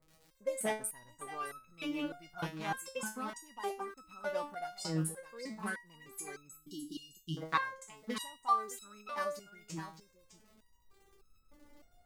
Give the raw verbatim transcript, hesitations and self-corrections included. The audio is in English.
This episode of the Royal Canadian Movie Podcast is brought to you by Archipelago Productions' three-part miniseries, Kiki's Eat Out. The show follows three L G B T